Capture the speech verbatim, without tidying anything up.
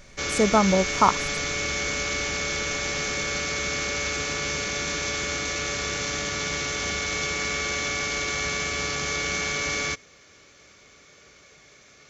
Sir Bumble coughed.